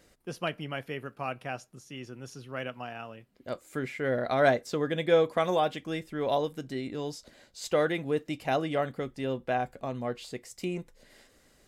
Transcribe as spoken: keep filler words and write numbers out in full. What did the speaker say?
This might be my favorite podcast this season. This is right up my alley. Oh, for sure. All right. So we're going to go chronologically through all of the deals, starting with the Calle Jarnkrok deal back on March sixteenth.